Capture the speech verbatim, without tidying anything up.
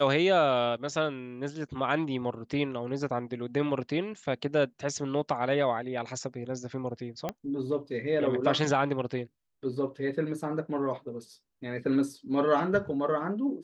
لو هي مثلا نزلت مع عندي مرتين او نزلت عند اللي قدام مرتين، فكده تحس من نقطة عليا وعليه على حسب هي نازلة فيه مرتين، صح؟ بالظبط، هي يعني ما لو ينفعش لا. تنزل عندي مرتين. بالظبط، هي تلمس عندك مرة واحدة بس، يعني تلمس مرة عندك ومرة عنده.